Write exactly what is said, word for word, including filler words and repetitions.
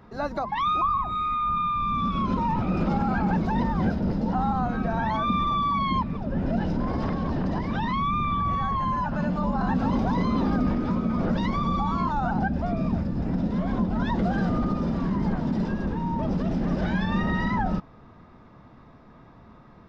Let's go. Oh God.